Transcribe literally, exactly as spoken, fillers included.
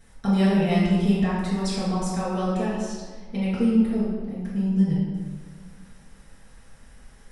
On the other hand, he came back to us from Moscow well dressed, in a clean coat and clean linen.